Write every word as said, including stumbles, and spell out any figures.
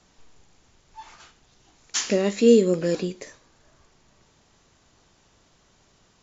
дорофеева горит